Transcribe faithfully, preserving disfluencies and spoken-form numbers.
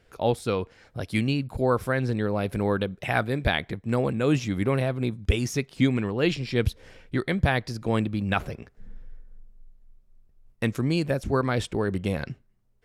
also, like, you need core friends in your life in order to have impact. If no one knows you, if you don't have any basic human relationships, your impact is going to be nothing. And for me, that's where my story began.